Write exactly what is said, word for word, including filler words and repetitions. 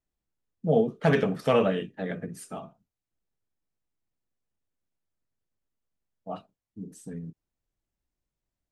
もう食べても太らない大学ですか？あ、いいですね。